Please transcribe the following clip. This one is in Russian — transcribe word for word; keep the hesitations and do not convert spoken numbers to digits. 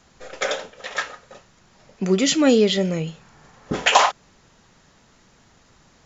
будешь моей женой